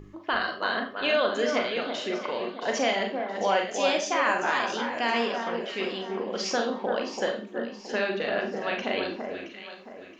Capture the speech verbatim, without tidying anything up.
法吗？因为我之前有去过，而且我接下来应该也会去英国生活一阵子，所以我觉得我们可以